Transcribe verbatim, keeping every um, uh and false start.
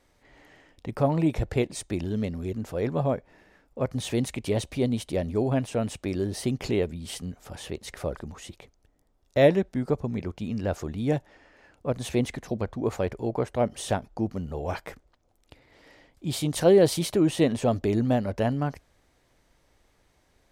Det Kongelige Kapel spillede menuetten for Elverhøj, og den svenske jazzpianist Jan Johansson spillede Sinclair-visen for svensk folkemusik. Alle bygger på melodien La Folia, og den svenske troubadour Fred Åkerström sang Gubben Noak. I sin tredje og sidste udsendelse om Bellman og Danmark